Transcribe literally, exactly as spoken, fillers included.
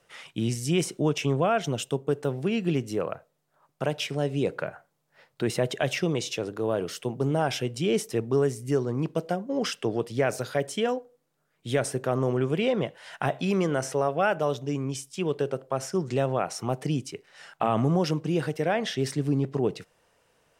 И здесь очень важно, чтобы это выглядело про человека. То есть о, о чем я сейчас говорю? Чтобы наше действие было сделано не потому, что вот я захотел, я сэкономлю время, а именно слова должны нести вот этот посыл для вас. Смотрите, мы можем приехать раньше, если вы не против.